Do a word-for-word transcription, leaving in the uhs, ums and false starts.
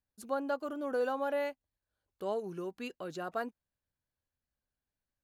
बंद करून उडयलो मरे. तो उलोवपी अजापान